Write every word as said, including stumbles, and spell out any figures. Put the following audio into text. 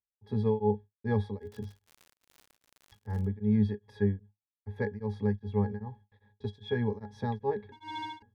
or the oscillators. And we're going to use it to affect the oscillators right now, just to show you what that sounds like.